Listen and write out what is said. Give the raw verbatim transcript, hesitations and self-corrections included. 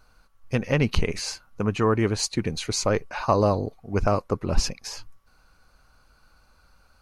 In any case, the majority of his students recite Hallel without the blessings.